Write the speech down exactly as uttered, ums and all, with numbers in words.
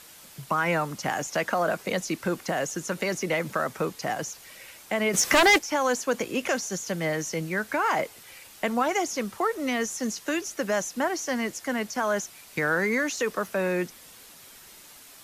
biome test. I call it a fancy poop test. It's a fancy name for a poop test. And it's going to tell us what the ecosystem is in your gut. And why that's important is since food's the best medicine, it's going to tell us, here are your superfoods.